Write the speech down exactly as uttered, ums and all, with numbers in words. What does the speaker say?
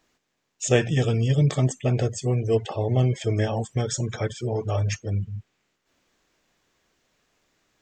Seit ihrer Nierentransplantation wirbt Harman für mehr Aufmerksamkeit für Organspenden.